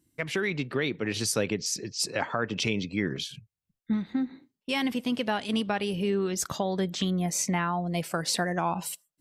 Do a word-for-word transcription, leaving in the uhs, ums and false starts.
I'm sure he did great, but it's just like, it's, it's hard to change gears. Mm-hmm. Yeah. And if you think about anybody who is called a genius now, when they first started off,